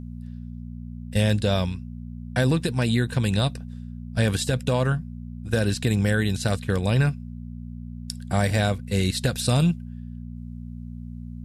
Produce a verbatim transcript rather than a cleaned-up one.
And um, I looked at my year coming up. I have a stepdaughter that is getting married in South Carolina. I have a stepson